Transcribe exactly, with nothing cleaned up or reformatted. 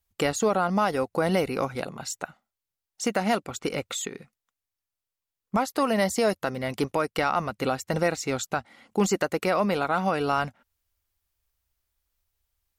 linkkiä suoraan maajoukkueen leiriohjelmasta. Sitä helposti eksyy. Vastuullinen sijoittaminenkin poikkeaa ammattilaisten versiosta, kun sitä tekee omilla rahoillaan